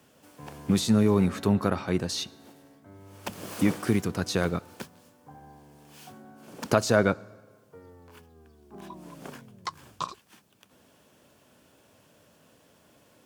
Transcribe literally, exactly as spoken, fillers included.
虫のように布団から這い出し、ゆっくりと立ち上が立ち上が